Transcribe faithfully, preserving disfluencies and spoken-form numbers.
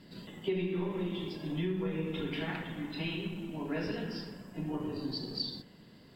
giving your regions a new way to attract and retain more residents and more businesses.